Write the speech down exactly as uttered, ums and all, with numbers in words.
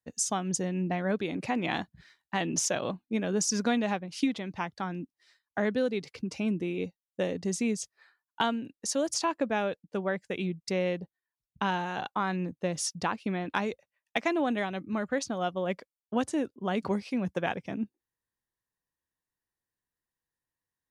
slums in Nairobi in Kenya. And so, you know, this is going to have a huge impact on our ability to contain the the disease. Um, so let's talk about the work that you did uh, on this document. I, I kind of wonder on a more personal level, like, what's it like working with the Vatican?